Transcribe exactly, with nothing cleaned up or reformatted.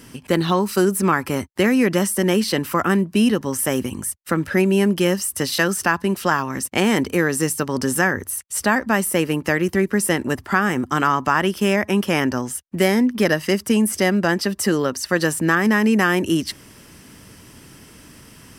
then Whole Foods Market. They're your destination for unbeatable savings. From premium gifts to show-stopping flowers and irresistible desserts. Start by saving thirty-three percent with Prime on all body care and candles. Then get a fifteen-stem bunch of tulips for just nine ninety-nine each.